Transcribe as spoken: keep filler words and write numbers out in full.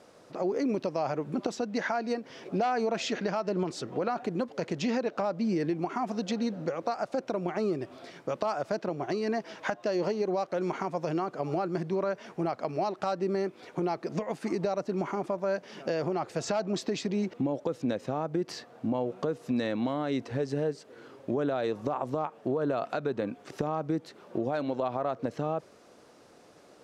أو أي متظاهر متصدي حاليا لا يرشح لهذا المنصب، ولكن نبقى كجهة رقابية للمحافظ الجديد بإعطاء فترة معينة بإعطاء فترة معينة حتى يغير واقع المحافظة. هناك أموال مهدورة، هناك أموال قادمة، هناك ضعف في إدارة المحافظة، هناك فساد مستشري. موقفنا ثابت، موقفنا ما يتهزهز ولا يتضعضع ولا أبدا، ثابت، وهاي مظاهراتنا ثابت.